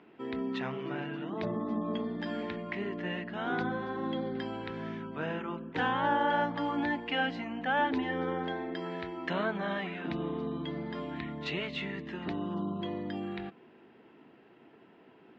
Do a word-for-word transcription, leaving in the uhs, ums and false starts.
정말로 그대가 외롭다고 느껴진다면 떠나요 제주도.